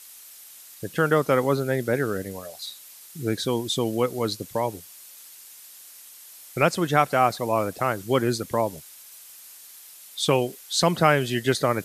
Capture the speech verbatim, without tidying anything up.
It turned out that it wasn't any better anywhere else. Like, so, so what was the problem? And that's what you have to ask a lot of the times. What is the problem? So sometimes you're just on a